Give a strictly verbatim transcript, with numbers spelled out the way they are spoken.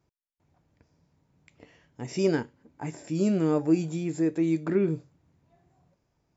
афина афина выйди из этой игры